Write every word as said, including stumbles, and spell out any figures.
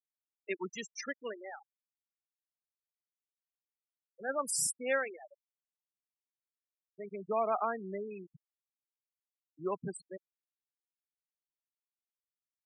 it was just trickling out. And as I'm staring at it, thinking, God, I need your perspective.